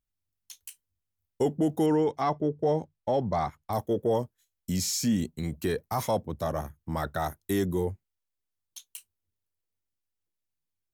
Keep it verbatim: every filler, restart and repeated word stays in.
Okpokoro akwụkwọ ọba akwụkwọ isii nke ahọpụtara maka ịgụ.